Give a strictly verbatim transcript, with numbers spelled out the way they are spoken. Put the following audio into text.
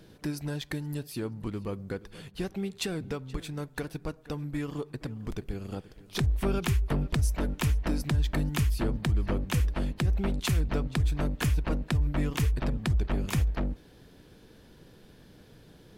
Ты знаешь, конец, я буду богат. Я отмечаю добычу на карте, потом беру, это будто пират. Чек, воробей, компас на карте. Ты знаешь, конец, я буду богат. Я отмечаю добычу на карте, потом беру, это будто пират.